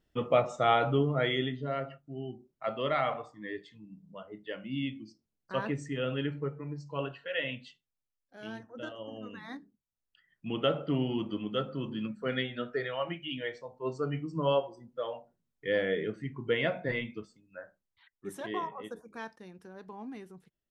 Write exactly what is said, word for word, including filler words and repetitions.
no passado, aí ele já, tipo, adorava, assim, né? Ele tinha uma rede de amigos, só que Ah, esse ano ele foi para uma escola diferente. ah, muda tudo, Então, né? muda tudo, muda tudo. E não foi nem, não tem nenhum amiguinho, aí são todos amigos novos. Então, é, eu fico bem atento, assim, né? Isso é bom, você Porque ficar atento, é bom mesmo.